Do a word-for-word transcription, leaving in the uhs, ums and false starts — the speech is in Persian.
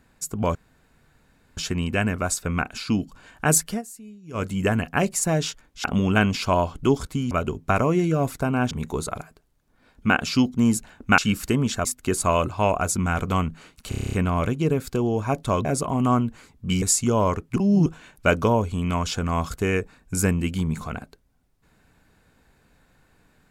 با شنیدن وصف معشوق از کسی یا دیدن عکسش معمولاً شاه دختی و دو برای یافتنش می‌گذارد. معشوق نیز شیفته می‌شود که سالها از مردان که کناره گرفته و حتی از آنان بسیار دور و گاهی ناشناخته زندگی می‌کند.